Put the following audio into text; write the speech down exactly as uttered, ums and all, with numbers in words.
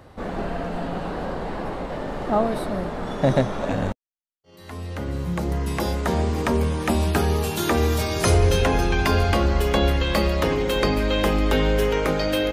অবশ্যই।